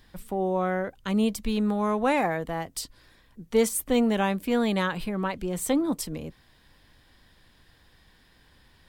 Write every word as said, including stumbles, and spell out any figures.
For I need to be more aware that this thing that I'm feeling out here might be a signal to me.